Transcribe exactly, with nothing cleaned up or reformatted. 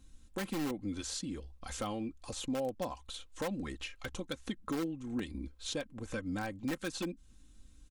Breaking open the seal, I found a small box, from which I took a thick gold ring set with a magnificent